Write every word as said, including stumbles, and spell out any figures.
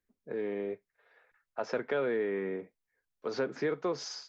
eh, acerca de pues, ciertos